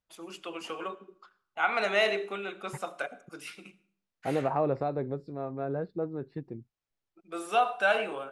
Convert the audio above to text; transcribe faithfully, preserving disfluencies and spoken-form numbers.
تسووش شغل شغلكم. يا عم انا مالي بكل القصه بتاعتكم دي. انا بحاول اساعدك بس ما ما لهاش لازمه تشتم. بالظبط ايوه.